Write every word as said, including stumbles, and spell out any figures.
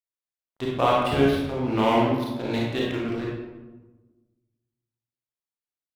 departures from norms connected to religion.